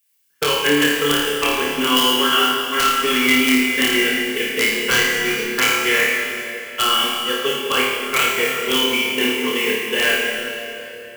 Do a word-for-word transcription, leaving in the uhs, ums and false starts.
So just to let the public know, we're not, we're not doing any incentives if they decide to do the project. Um, it looks like the project will be centrally assessed.